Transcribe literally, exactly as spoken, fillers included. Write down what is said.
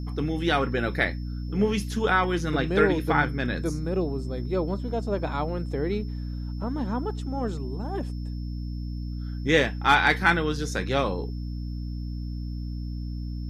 the movie, I would have been okay. The movie's two hours and the like middle, thirty-five the, minutes. The middle was like, yo, once we got to like an hour and thirty, I'm like, how much more is left? Yeah, I, I kind of was just like, yo,